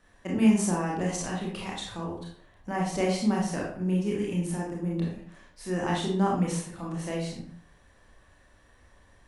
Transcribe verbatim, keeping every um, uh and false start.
Let me inside, lest I should catch cold, and I stationed myself immediately inside the window, so that I should not miss the conversation.